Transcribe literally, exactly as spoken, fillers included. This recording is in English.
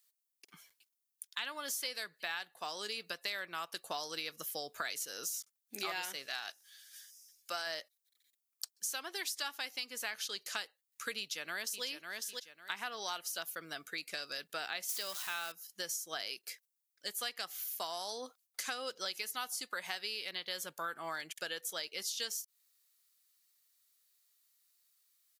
I don't want to say they're bad quality, but they are not the quality of the full prices. Yeah. I'll just say that. But some of their stuff, I think, is actually cut pretty generously. generously. I had a lot of stuff from them pre-COVID, but I still have this, like, it's like a fall coat. Like, it's not super heavy, and it is a burnt orange, but it's like, it's just